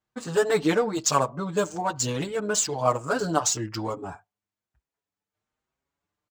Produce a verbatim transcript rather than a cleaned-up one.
Ur t-d anagraw yettrebbi udabu azzayri ama s uɣerbaz neɣ s leǧwameɛ.